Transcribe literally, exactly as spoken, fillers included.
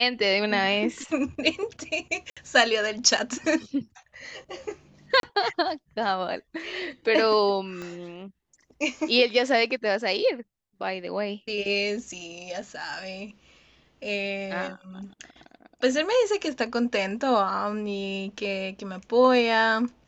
Vente de una vez. Vente. Salió del chat. Cabal. Pero... Um, y él ya sabe que te vas a ir, by the way. Sí, sí, ya sabe. Eh, ah. Pues él me dice que está contento um, y que, que me apoya.